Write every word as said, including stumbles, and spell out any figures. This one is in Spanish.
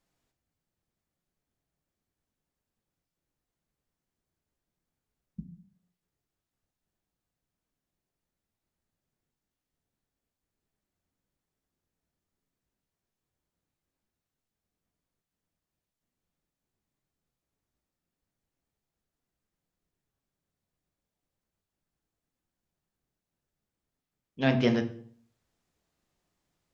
No entiendo.